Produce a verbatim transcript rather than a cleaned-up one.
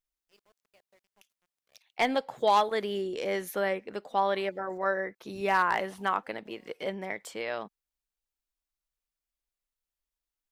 And the quality is like the quality of our work, yeah, is not going to be th- in there too.